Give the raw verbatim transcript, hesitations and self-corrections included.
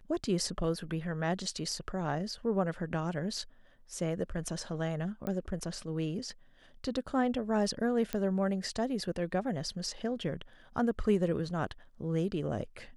What do you suppose would be Her Majesty's surprise, were one of her daughters, say the Princess Helena or the Princess Louise, to decline to rise early for their morning studies with their governess, Miss Hildyard, on the plea that it was not ladylike?